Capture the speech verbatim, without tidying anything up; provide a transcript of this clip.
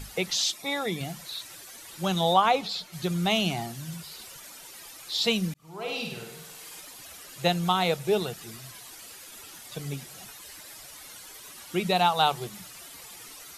experience when life's demands seem greater than my ability to meet them. Read that out loud with me.